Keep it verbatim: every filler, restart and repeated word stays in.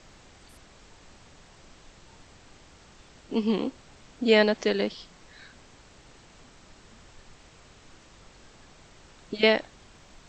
Mhm. Ja, natürlich. Ja.